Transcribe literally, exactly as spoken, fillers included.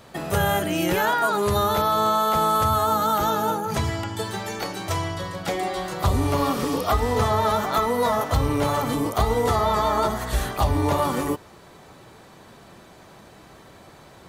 Ya Allah, Allahu Allah, Allah, Allahu Allah, Allahu.